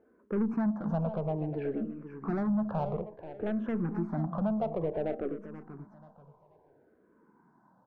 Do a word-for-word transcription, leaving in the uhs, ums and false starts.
Policjant zamyka za nim drzwi. Kolejny kadr. Plansza z napisem Komenda Powiatowa Policji.